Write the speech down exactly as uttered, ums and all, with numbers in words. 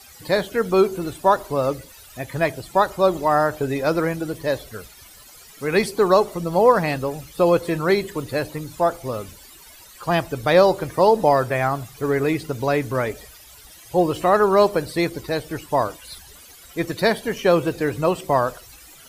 Tester boot to the spark plug and connect the spark plug wire to the other end of the tester. Release the rope from the mower handle so it's in reach when testing the spark plug. Clamp the bale control bar down to release the blade brake. Pull the starter rope and see if the tester sparks. If the tester shows that there's no spark,